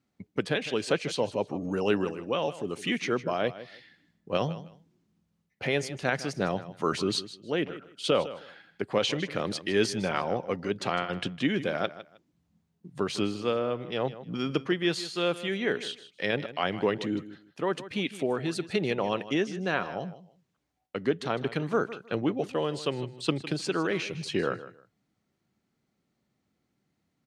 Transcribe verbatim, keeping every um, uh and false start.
potentially set yourself up really, really well for the future by, well, paying some taxes now versus later. So the question becomes, is now a good time to do that versus, um, you know, the, the previous uh, few years? And I'm going to throw it to Pete for his opinion on, is now a good time to convert? And we will throw in some, some considerations here.